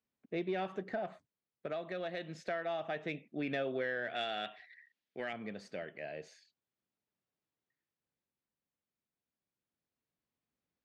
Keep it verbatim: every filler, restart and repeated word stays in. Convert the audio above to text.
maybe off the cuff, but I'll go ahead and start off. I think we know where uh, where I'm going to start, guys.